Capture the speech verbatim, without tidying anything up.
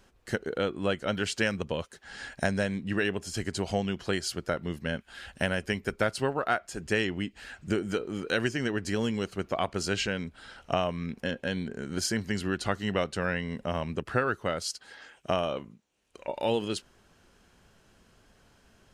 uh, like understand the book, and then you were able to take it to a whole new place with that movement. And I think that that's where we're at today. We the, the everything that we're dealing with with the opposition, um, and, and the same things we were talking about during um, the prayer request, uh, all of this